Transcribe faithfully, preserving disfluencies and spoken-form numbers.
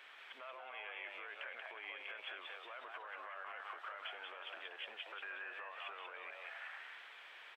not only a very technically intensive laboratory environment for crime scene investigations, but it is also a